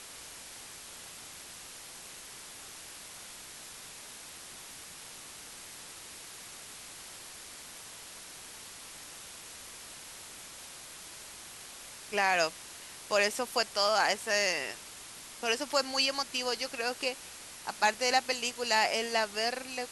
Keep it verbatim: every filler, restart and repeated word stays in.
Claro, por eso fue todo ese, por eso fue muy emotivo. Yo creo que aparte de la película, el haberle